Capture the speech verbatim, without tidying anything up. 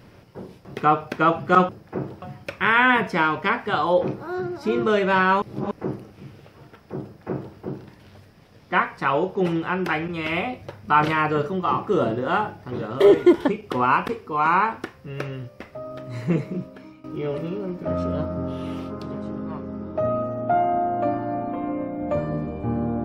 Cộc cộc cộc. À, chào các cậu. Xin mời vào. Các cháu cùng ăn bánh nhé. Vào nhà rồi không gõ cửa nữa. Thằng Lửa ơi, thích quá, thích quá. Ừ. Nhiều ní con trà sữa.